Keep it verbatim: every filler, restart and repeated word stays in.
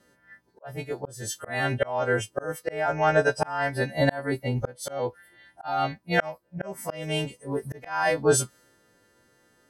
I think it was his granddaughter's birthday on one of the times and, and everything. But so, um, you know, no flaming. The guy was